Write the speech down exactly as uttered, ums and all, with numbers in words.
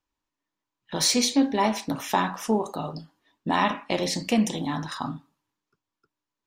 Racisme blijft nog vaak voorkomen, maar er is een kentering aan de gang.